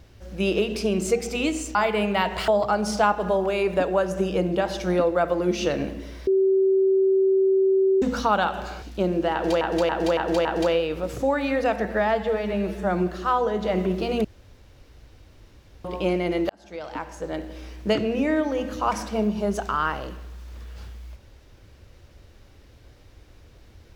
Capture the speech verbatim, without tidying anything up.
the eighteen sixties, riding that powerful, unstoppable wave that was the Industrial Revolution. Caught up in that, way, that, way, that, way, that, way, that wave. Four years after graduating from college and beginning in an industrial accident that nearly cost him his eye.